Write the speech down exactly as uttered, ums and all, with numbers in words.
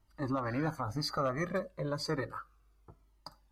Es la avenida Francisco de Aguirre en La Serena.